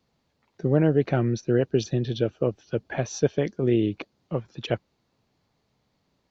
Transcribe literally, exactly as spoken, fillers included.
The winner becomes the representative of the Pacific League of the Japan.